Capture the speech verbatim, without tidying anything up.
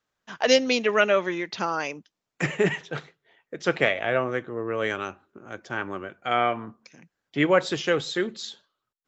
I didn't mean to run over your time. It's okay. I don't think we're really on a, a time limit. Um, okay. Do you watch the show Suits?